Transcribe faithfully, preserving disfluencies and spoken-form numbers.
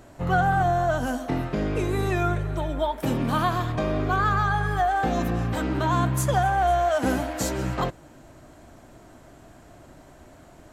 But you're the warmth of my, my love and my touch.